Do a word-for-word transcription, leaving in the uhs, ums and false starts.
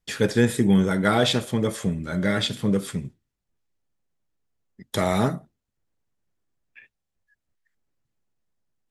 Fica trinta segundos. Agacha, afunda, afunda. Agacha, afunda, afunda. Tá?